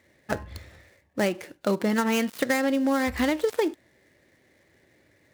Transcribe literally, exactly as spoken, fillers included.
like open on my Instagram anymore. I kind of just like